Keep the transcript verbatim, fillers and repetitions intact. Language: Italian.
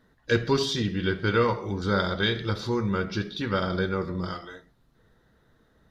È possibile però usare la forma aggettivale normale.